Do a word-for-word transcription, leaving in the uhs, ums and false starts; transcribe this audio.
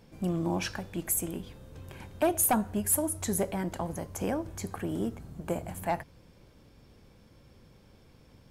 немножко пикселей. Add some pixels to the end of the tail to create the effect.